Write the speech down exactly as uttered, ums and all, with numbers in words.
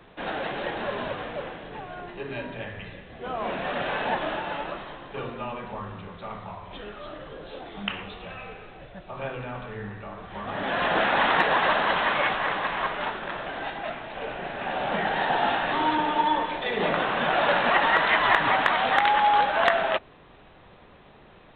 Isn't that tacky? No. Those Dolly Parton jokes, I apologize. I know it's tacky. I've had it out to hear with Dolly Parton.